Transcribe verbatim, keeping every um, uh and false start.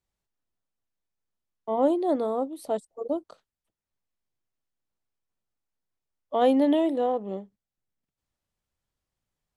Aynen abi, saçmalık. Aynen öyle abi.